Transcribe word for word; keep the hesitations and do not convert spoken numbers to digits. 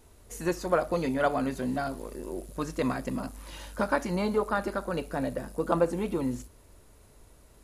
size sobola kunyonyola wano zonna kuzitematema kakati nendyoka nteekako ne Canada kwegamba zi regions